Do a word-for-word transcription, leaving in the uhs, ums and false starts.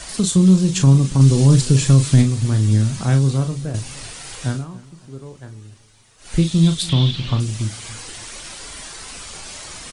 So soon as it shone upon the oyster-shell frame of my mirror, I was out of bed, and out with little Emily, picking up stones upon the beach.